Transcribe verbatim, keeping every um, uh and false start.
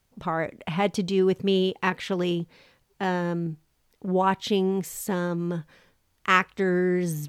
part had to do with me actually um, watching some actors